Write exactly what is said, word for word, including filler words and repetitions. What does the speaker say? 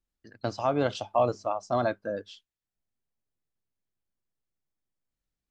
كان صحابي رشحها لي الصراحه، بس انا ما لعبتهاش.